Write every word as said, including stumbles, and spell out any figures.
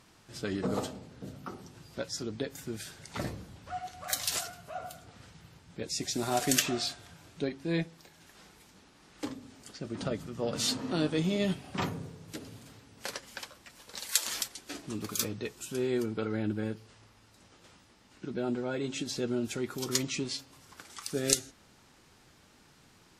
So you've got that sort of depth of about six and a half inches deep there. So if we take the vise over here, we'll look at our depth there. We've got around about a little bit under eight inches, seven and three quarter inches there.